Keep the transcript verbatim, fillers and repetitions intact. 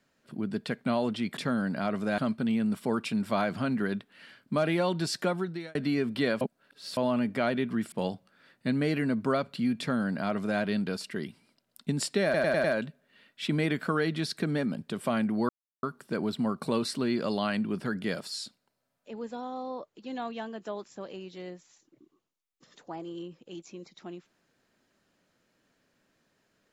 With the technology turn out of that company in the Fortune five hundred, Mariel discovered the idea of gift, saw on a guided refill, and made an abrupt U-turn out of that industry. Instead, she made a courageous commitment to find work that was more closely aligned with her gifts. It was all, you know, young adults, so ages twenty, eighteen to twenty-four.